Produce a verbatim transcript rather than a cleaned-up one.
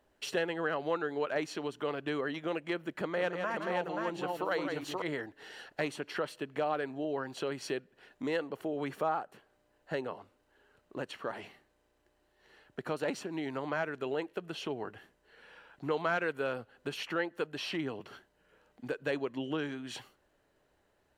standing around wondering what Asa was going to do. Are you going to give the command? And command the one's afraid and scared. Asa trusted God in war, and so he said, men, before we fight, hang on, let's pray. Because Asa knew no matter the length of the sword, no matter the, the strength of the shield, that they would lose